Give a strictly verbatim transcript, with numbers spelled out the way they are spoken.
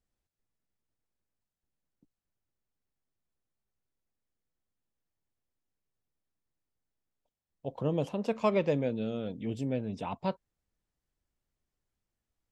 어, 그러면 산책하게 되면은 요즘에는 이제 아파트